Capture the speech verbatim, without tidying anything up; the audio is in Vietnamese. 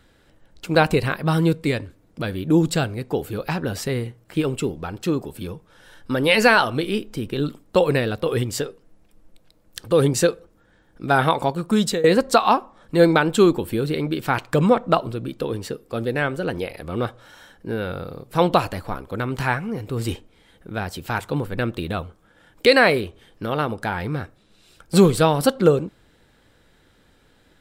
Chúng ta thiệt hại bao nhiêu tiền bởi vì đu trần cái cổ phiếu ép lờ xê khi ông chủ bán chui cổ phiếu. Mà nhẽ ra ở Mỹ thì cái tội này là tội hình sự. Tội hình sự. Và họ có cái quy chế rất rõ. Nếu anh bán chui cổ phiếu thì anh bị phạt cấm hoạt động rồi bị tội hình sự. Còn Việt Nam rất là nhẹ, phải không nào? Phong tỏa tài khoản có năm tháng thì thua gì. Và chỉ phạt có một phẩy năm tỷ đồng. Cái này nó là một cái mà rủi ro rất lớn.